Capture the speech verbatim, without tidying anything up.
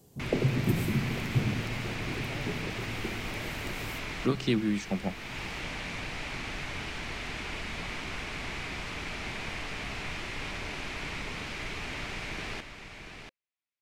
OK, oui, oui, je comprends.